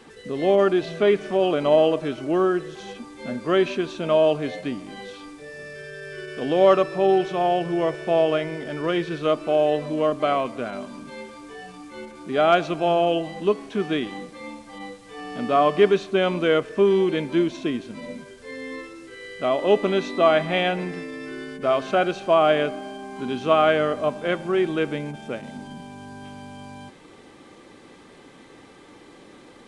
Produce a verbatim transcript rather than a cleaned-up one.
The Lord is faithful in all of his words and gracious in all his deeds. The Lord upholds all who are falling and raises up all who are bowed down. The eyes of all look to thee, and thou givest them their food in due season. Thou openest thy hand, thou satisfiest the desire of every living thing.